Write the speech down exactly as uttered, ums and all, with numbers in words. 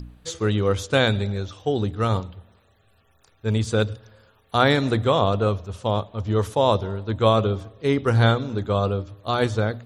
where you are standing is holy ground." Then he said, "I am the God of the fa- of your father, the God of Abraham, the God of Isaac,